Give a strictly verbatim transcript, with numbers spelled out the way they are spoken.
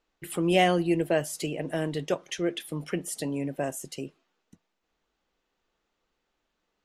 from Yale University and earned a doctorate from Princeton University.